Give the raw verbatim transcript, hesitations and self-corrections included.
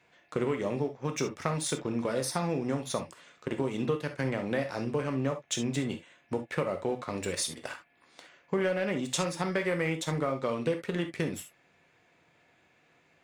그리고 영국, 호주, 프랑스 군과의 상호 운용성, 그리고 인도태평양 내 안보협력 증진이 목표라고 강조했습니다. 훈련에는 이천삼백여 명이 참가한 가운데 필리핀,